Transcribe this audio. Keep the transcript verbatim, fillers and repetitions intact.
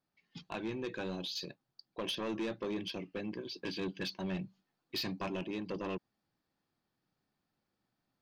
Havien de casar-se, qualsevol dia podien sorprendre'ls els del testament, i se'n parlaria en tota l'Albufera.